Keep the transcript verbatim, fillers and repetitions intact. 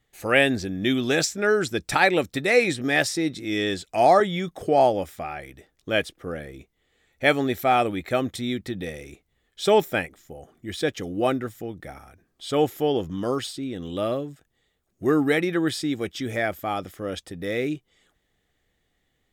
Friends and new listeners, the title of today's message is, Are You Qualified? Let's pray. Heavenly Father, we come to you today so thankful. You're such a wonderful God, so full of mercy and love. We're ready to receive what you have, Father, for us today.